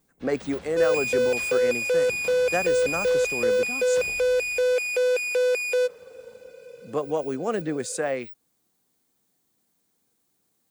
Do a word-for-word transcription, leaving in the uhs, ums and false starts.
make you ineligible for anything. That is not the story of the gospel. But what we want to do is say,